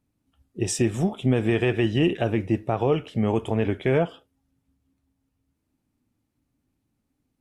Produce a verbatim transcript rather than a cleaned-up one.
Et c'est vous qui m'avez réveillé avec des paroles qui me retournaient le cœur?